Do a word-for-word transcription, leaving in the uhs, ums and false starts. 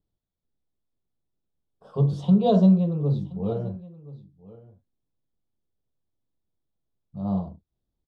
그것도 생겨야 생기는 거지, 뭘. 어,